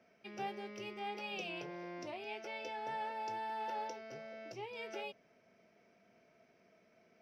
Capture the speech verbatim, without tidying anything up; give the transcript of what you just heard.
ಬದುಕಿದರೆ ಜಯ ಜಯ ಜಯ ಜಯ